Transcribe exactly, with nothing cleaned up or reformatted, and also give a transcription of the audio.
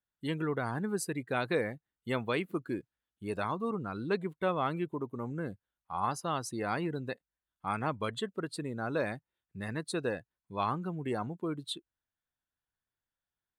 எங்களோட அனிவர்சரிக்காக என் வைஃப்க்கு ஏதாவது ஒரு நல்ல கிஃப்ட்டா வாங்கி கொடுக்கணும்னு ஆசை ஆசையா இருந்தேன். ஆனா பட்ஜெட் பிரச்சனைனால நனைச்சத வாங்க முடியாம போயிடுச்சு.